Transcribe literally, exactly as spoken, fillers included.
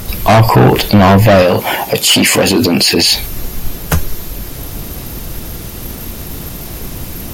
Arcourt and Arvale are chief residences.